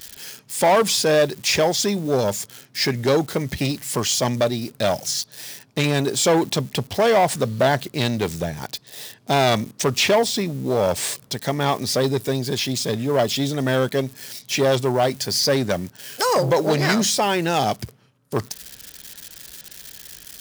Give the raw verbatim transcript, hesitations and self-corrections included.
Favre said Chelsea Wolfe should go compete for somebody else. And so to, to play off the back end of that, um, for Chelsea Wolfe to come out and say the things that she said, you're right, she's an American. She has the right to say them. Oh, but when well, yeah. you sign up for